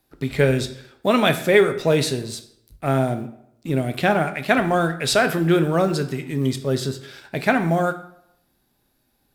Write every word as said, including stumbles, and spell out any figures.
because one of my favorite places, um, you know, I kind of, I kind of mark, aside from doing runs at the, in these places, I kind of mark